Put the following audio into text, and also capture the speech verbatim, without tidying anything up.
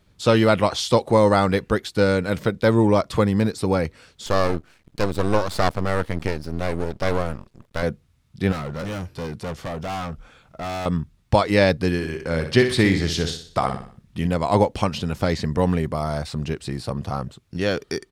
So you had like Stockwell around it, Brixton, and they were all like twenty minutes away. So there was a lot of South American kids, and they were they weren't they you know they yeah. they they'll throw down. Um, but yeah, the uh, gypsies is just done. You never. I got punched in the face in Bromley by some gypsies sometimes. Yeah, it,